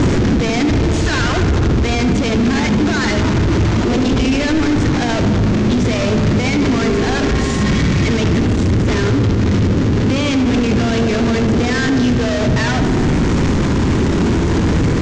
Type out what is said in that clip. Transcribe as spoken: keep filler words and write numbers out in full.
then south, then ten five. When you do your horns up, you say, then horns up, and make the sound. Then when you're going your horns down, you go out,